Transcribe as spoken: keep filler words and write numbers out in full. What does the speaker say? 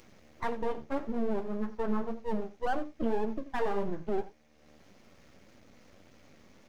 Alberto vivía en una zona residencial idéntica a la de Matías.